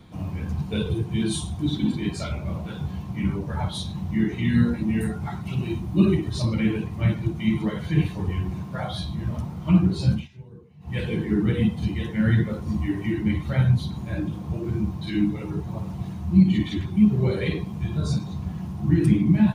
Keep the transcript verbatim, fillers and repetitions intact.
that is, is going to be excited about that. You know, perhaps you're here and you're actually looking for somebody that might be the right fit for you. Perhaps you're not one hundred percent sure yet that you're ready to get married, but you're here to make friends and open to whatever God leads you to. Either way, it doesn't really matter.